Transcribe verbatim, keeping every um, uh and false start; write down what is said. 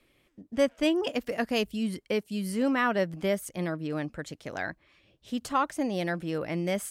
The thing, if okay, if you if you zoom out of this interview in particular, he talks in the interview, and this